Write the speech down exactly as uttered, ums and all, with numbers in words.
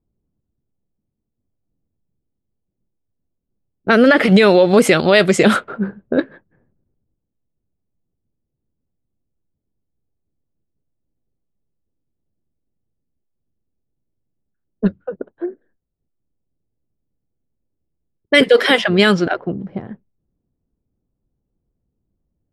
那那那肯定我不行，我也不行。那你都看什么样子的恐怖片？